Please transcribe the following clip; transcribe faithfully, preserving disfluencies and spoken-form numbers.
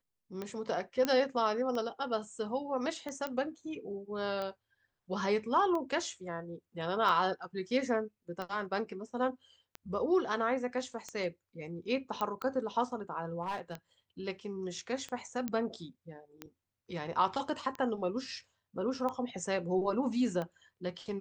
مش متأكدة يطلع عليه ولا لأ، بس هو مش حساب بنكي و... وهيطلع له كشف. يعني يعني أنا على الابليكيشن بتاع البنك مثلا بقول أنا عايزة كشف حساب، يعني إيه التحركات اللي حصلت على الوعاء ده، لكن مش كشف حساب بنكي. يعني يعني أعتقد حتى إنه ملوش ملوش رقم حساب، هو له فيزا لكن